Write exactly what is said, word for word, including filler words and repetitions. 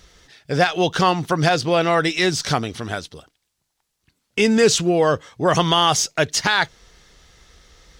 that will come from Hezbollah and already is coming from Hezbollah. In this war where Hamas attacked